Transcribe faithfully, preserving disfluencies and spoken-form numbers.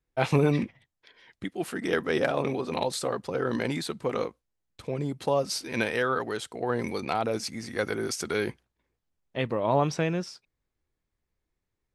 Allen, people forget Ray Allen was an all-star player, man. He used to put up twenty plus in an era where scoring was not as easy as it is today. Hey, bro, all I'm saying is